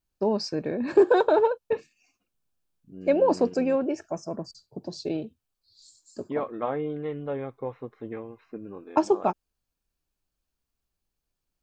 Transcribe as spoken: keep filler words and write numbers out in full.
どうするえ、もう卒業ですか、そろ今年とか。いや、来年大学は卒業するので。あ、そっか。